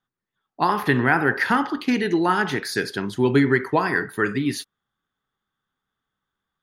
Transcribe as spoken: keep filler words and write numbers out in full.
Often rather complicated logic systems will be required for these